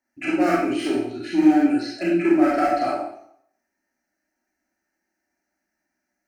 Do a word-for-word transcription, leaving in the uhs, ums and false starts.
tomato sauce that's known as entomatata.